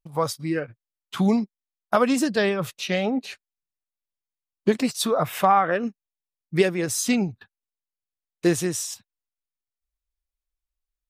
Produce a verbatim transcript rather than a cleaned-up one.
was wir tun. Aber diese Day of Change, wirklich zu erfahren, wer wir sind, das ist